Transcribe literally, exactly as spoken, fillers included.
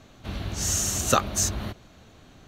Sucks.